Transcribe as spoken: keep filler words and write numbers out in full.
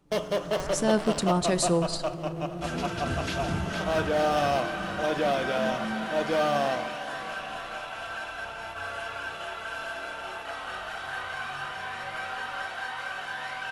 Serve with tomato sauce. Aja, aja, aja, aja.